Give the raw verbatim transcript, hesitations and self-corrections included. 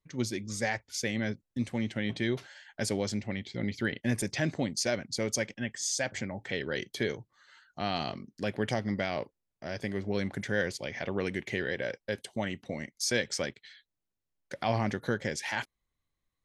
was the exact same as in twenty twenty-two as it was in twenty twenty-three, and it's a ten point seven, so it's like an exceptional K rate too. Um, like we're talking about, I think it was William Contreras like had a really good K rate at, at twenty point six. Like Alejandro Kirk has half